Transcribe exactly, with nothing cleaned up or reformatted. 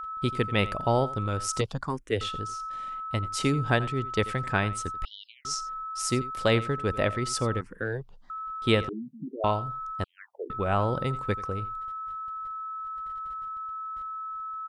He could make all the most difficult dishes, and two hundred different kinds of peas, soup flavored with every sort of herb. He had learned it all, and learned it well and quickly.